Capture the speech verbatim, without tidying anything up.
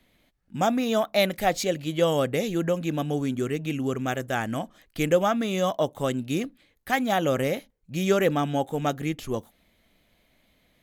Mamiyo en kaachiel gi joode yudo ngima mowinjore gi luor mar dhano, kendo mamiyo okonygi, ka nyalore, gi yore mamoko mag ritruok.